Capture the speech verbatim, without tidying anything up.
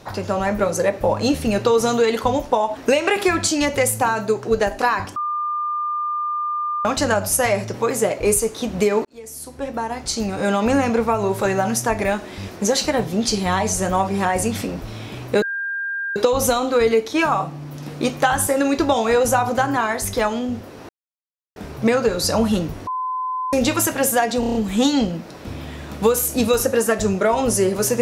Então não é bronzer, é pó. Enfim, eu tô usando ele como pó. Lembra que eu tinha testado o da Tract? Não tinha dado certo? Pois é, esse aqui deu e é super baratinho. Eu não me lembro o valor, falei lá no Instagram, mas eu acho que era vinte reais, dezenove reais, enfim. Eu tô usando ele aqui, ó, e tá sendo muito bom. Eu usava o da Nars, que é um... Meu Deus, é um rim. Se um dia você precisar de um rim você... e você precisar de um bronzer, você tem